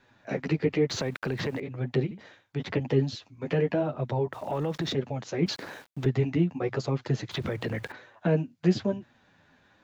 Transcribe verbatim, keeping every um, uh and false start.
aggregated site collection inventory, which contains metadata about all of the SharePoint sites within the Microsoft three sixty-five tenant. And this one